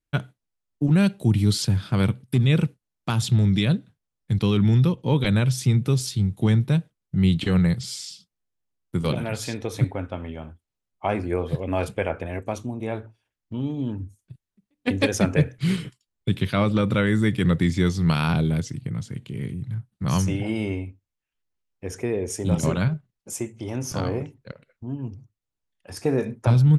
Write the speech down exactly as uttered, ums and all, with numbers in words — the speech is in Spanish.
Ah, una curiosa, a ver, tener paz mundial en todo el mundo o ganar ciento cincuenta millones de Ganar dólares. ciento cincuenta millones. Ay, Dios. Oh, no, espera, tener paz mundial. Mm, qué interesante. Te quejabas la otra vez de que noticias malas y que no sé qué. Y no, no, hombre. Sí, es que si lo Y hace, ahora, sí pienso, ahora, ¿eh? Mm, es que de- paz tam-